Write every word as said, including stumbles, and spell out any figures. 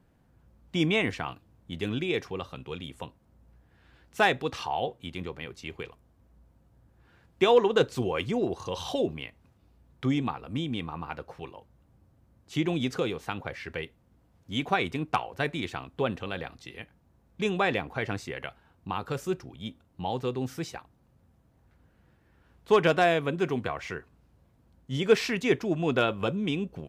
地面上已经裂出了很多裂缝，再不逃已经就没有机会了。碉楼的左右和后面堆满了密密麻麻的骷髅，其中一侧有三块石碑，一块已经倒在地上断成了两截，另外两块上写着马克思主义、毛泽东思想。作者在文字中表示，一个世界注目的文明古